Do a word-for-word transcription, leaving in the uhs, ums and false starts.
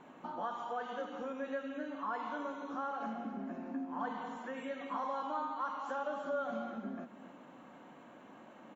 Баспайды көңілімнің айдынын қарын, ай түспеген аламан ат жарысы.